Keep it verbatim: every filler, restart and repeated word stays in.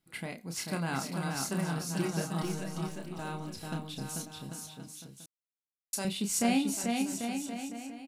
track was still out when I was sitting on a sofa in Darwin's Finches. So she sang, she sang, sang, sang, sang.